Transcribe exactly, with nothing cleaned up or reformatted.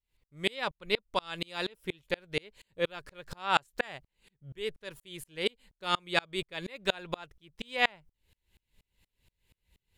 में अपने पानी आह्‌ले फिल्टर दे रक्ख-रखाऽ आस्तै बेहतर फीसा लेई कामयाबी कन्नै गल्ल-बात कीती ऐ।